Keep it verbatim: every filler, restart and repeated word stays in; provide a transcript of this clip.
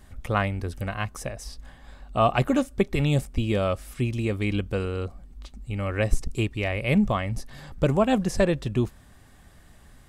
client is going to access. Uh, I could have picked any of the uh, freely available, you know, REST A P I endpoints, but what I've decided to do